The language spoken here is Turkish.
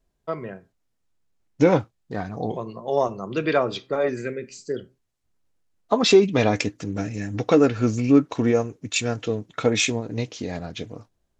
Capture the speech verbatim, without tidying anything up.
Tamam yani. Değil mi? Yani O, o anla- o anlamda birazcık daha izlemek isterim. ama şeyi merak ettim ben yani. Bu kadar hızlı kuruyan bir çimentonun karışımı ne ki yani acaba?